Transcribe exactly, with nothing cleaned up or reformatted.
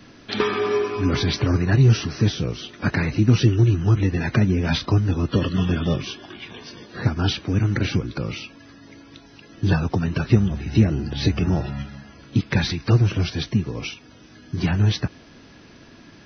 Los extraordinarios sucesos acaecidos en un inmueble de la calle Gascón de Gotor número dos jamás fueron resueltos. La documentación oficial se quemó y casi todos los testigos ya no están.